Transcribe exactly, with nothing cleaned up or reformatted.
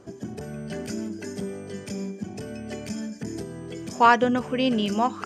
সোৱাদ অনুসৰি নিমখ